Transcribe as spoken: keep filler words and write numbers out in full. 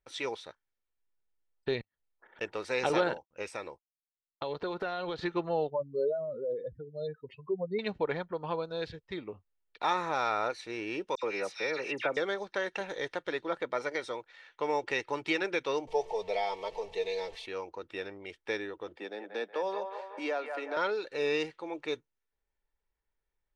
gaseosa. Sí. Entonces esa Algo, no, esa no. ¿a vos te gusta algo así como cuando era, eh, este, como dijo, son como niños, por ejemplo, más o menos de ese estilo? Ajá, sí, podría ser. Y también me gustan estas, estas películas que pasan que son como que contienen de todo un poco, drama, contienen acción, contienen misterio, contienen de todo. Y al final es como que